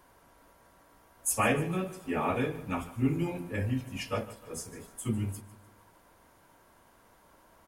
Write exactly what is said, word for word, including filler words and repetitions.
Zweihundert Jahre nach Gründung erhielt die Stadt das Recht zur Münzprägung.